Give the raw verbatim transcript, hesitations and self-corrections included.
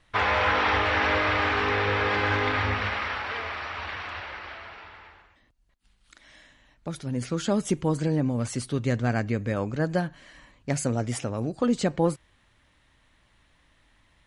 Poštovani slušalci, pozdravljamo vas iz studija dva Radio Beograda. Ja sam Vladislava Vukolića. Poz...